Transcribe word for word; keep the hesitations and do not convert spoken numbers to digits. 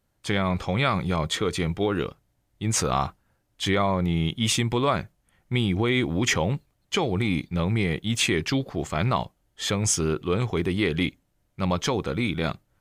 这样同样要彻见般若。因此啊，只要你一心不乱，密威无穷，咒力能灭一切诸苦烦恼、生死轮回的业力，那么咒的力量